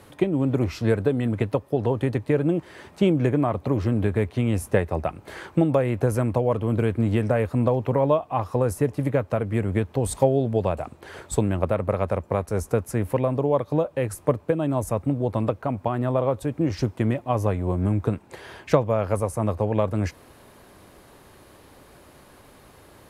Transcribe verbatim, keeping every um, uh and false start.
Өткен өндірушілерді мемлекеттік қолдау тетіктерінің тиімділігін арттыру жөніндегі кеңесте айтылды. Мұндай тізім тауарды өндіретін елді айқындау туралы ақылы сертификаттар беруге тосқауыл болады. Сонымен қатар бірқатар процесті цифрландыру арқылы экспортпен айналысатын отандық компанияларға түсетін жүктеме азаюы мүмкін. Жалпы қазақстандық тауарлардың